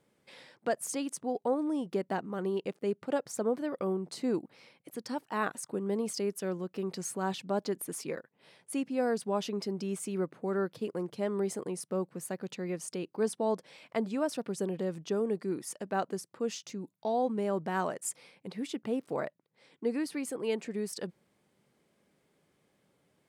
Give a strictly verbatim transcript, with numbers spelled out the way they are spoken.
But states will only get that money if they put up some of their own, too. It's a tough ask when many states are looking to slash budgets this year. C P R's Washington, D C reporter Caitlin Kim recently spoke with Secretary of State Griswold and U S Representative Joe Neguse about this push to all-mail ballots and who should pay for it. Neguse recently introduced a